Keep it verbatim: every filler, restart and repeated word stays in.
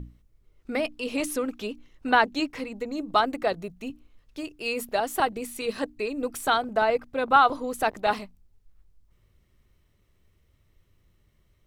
ਮੈਂ ਇਹ ਸੁਣ ਕੇ ਮੈਗੀ ਖ਼ਰੀਦਣੀ ਬੰਦ ਕਰ ਦਿੱਤੀ ਕੀ ਇਸ ਦਾ ਸਾਡੀ ਸਿਹਤ 'ਤੇ ਨੁਕਸਾਨਦਾਇਕ ਪ੍ਰਭਾਵ ਹੋ ਸਕਦਾ ਹੈ।